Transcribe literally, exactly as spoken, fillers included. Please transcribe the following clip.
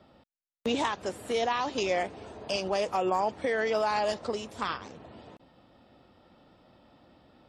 We have to sit out here and wait a long periodically time.